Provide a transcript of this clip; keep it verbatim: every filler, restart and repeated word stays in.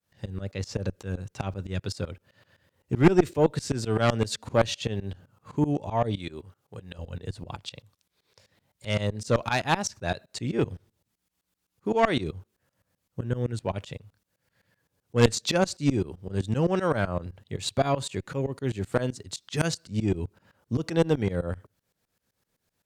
And like I said at the top of the episode, it really focuses around this question, who are you when no one is watching? And so I ask that to you. Who are you when no one is watching? When it's just you, when there's no one around, your spouse, your coworkers, your friends, it's just you looking in the mirror,